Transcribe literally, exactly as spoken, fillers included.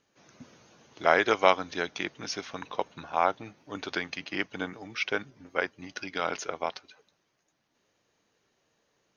Leider waren die Ergebnisse von Kopenhagen unter den gegebenen Umständen weit niedriger als erwartet.